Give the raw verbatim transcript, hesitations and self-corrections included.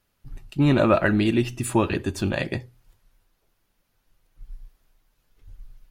Gingen aber allmählich die Vorräte zu Neige.